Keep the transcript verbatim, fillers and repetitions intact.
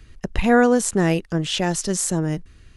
A perilous night on Shasta's summit.